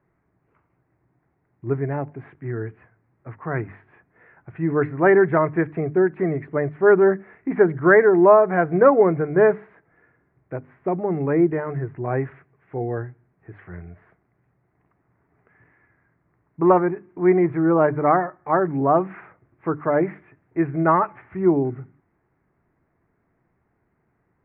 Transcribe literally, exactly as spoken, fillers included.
living out the Spirit of Christ. A few verses later, John fifteen thirteen, he explains further. He says, greater love has no one than this, that someone lay down his life for his friends. Beloved, we need to realize that our, our love for Christ is not fueled